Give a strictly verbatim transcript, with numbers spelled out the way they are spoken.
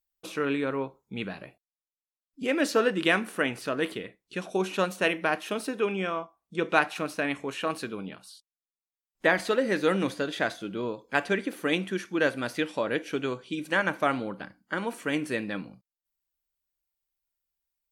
استرالیا رو میبره. یه مثال دیگه هم فرانک سالکه که خوششانس ترین بدشانس دنیا یا بدشانس ترین خوششانس دنیاست. در سال هزار و نهصد و شصت و دو قطاری که فرین توش بود از مسیر خارج شد و هفده نفر مردن، اما فرین زنده موند.